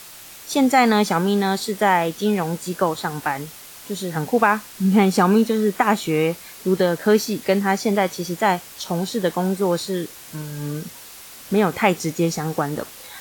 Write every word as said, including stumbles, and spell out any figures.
现在呢，小咪呢是在金融机构上班，就是很酷吧？你看小咪就是大学读的科系，跟他现在其实在从事的工作是嗯没有太直接相关的。